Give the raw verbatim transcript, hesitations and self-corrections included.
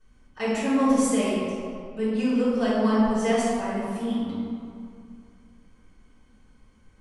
I tremble to say it, but you look like one possessed by the fiend.